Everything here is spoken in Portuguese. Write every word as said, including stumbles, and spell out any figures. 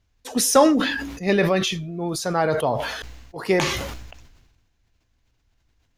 discussão relevante no cenário atual. Porque